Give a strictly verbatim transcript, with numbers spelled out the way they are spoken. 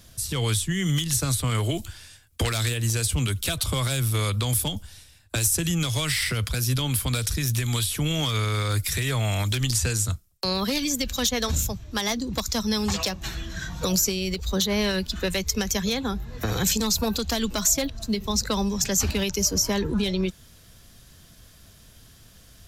Si reçu mille cinq cents euros pour la réalisation de quatre rêves d'enfants. Céline Roche, présidente fondatrice d'Émotion, euh, créée en deux mille seize. On réalise des projets d'enfants malades ou porteurs d'un handicap. Donc c'est des projets qui peuvent être matériels, un financement total ou partiel, tout dépend ce que rembourse la sécurité sociale ou bien les mutuelles.